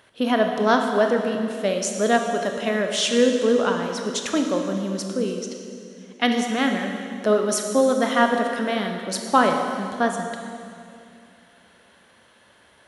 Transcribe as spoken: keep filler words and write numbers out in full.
He had a bluff, weather-beaten face lit up with a pair of shrewd blue eyes which twinkled when he was pleased, and his manner, though it was full of the habit of command, was quiet and pleasant.